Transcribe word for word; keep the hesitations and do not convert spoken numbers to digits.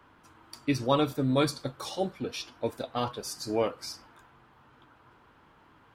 is one of the most accomplished of the artist's works.